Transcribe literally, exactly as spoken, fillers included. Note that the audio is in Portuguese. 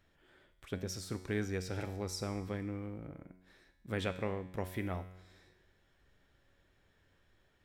Portanto, essa surpresa e essa revelação vem, no, vem já para o, para o final.